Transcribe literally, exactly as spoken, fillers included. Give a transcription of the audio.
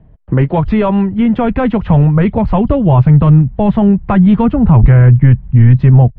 美國之音現在繼續從美國首都華盛頓播送第二個鐘頭嘅粵語節目。